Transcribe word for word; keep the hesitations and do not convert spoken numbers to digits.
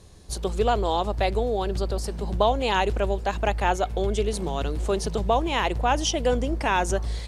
Setor Vila Nova, pegam o ônibus até o setor balneário para voltar para casa onde eles moram. Foi no setor balneário, quase chegando em casa,